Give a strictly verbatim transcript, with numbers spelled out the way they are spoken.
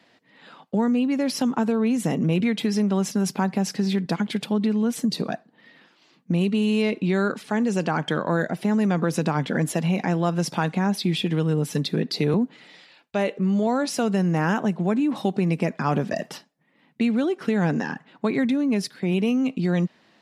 Or maybe there's some other reason. Maybe you're choosing to listen to this podcast because your doctor told you to listen to it. Maybe your friend is a doctor or a family member is a doctor and said, hey, I love this podcast. You should really listen to it too. But more so than that, like, what are you hoping to get out of it? Be really clear on that. What you're doing is creating your